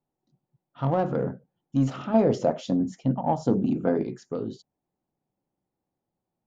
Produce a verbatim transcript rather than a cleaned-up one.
However, these higher sections can also be very exposed.